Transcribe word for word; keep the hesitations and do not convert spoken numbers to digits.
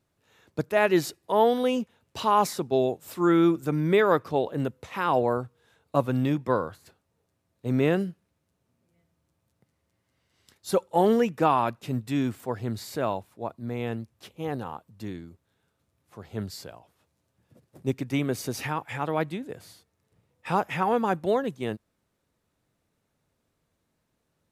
But that is only possible through the miracle and the power of a new birth. Amen? So only God can do for himself what man cannot do for himself. Nicodemus says, how, how do I do this? How, how am I born again?